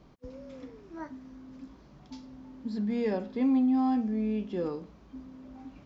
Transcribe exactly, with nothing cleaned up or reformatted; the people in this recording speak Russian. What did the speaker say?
сбер ты меня обидел